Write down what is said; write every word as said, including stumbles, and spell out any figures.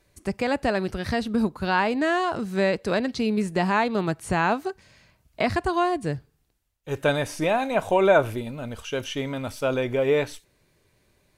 מסתכלת על המתרחש באוקראינה, וטוענת שהיא מזדהה עם המצב. איך אתה רואה את זה? את הנסיעה אני יכול להבין, אני חושב שהיא מנסה לגייס